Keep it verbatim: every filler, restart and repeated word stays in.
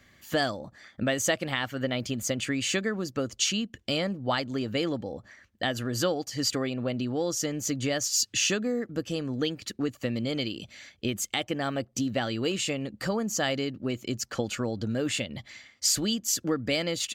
fell, and by the second half of the nineteenth century, sugar was both cheap and widely available. As a result, historian Wendy Wollaston suggests sugar became linked with femininity. Its economic devaluation coincided with its cultural demotion. Sweets were banished